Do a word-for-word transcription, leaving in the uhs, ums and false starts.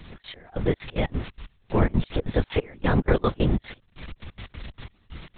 of the skin. Orange gives a fair, younger looking